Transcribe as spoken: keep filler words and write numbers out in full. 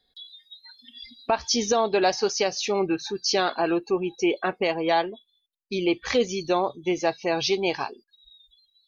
Partisan de l'association de soutien à l'autorité impériale, il est président des Affaires générales.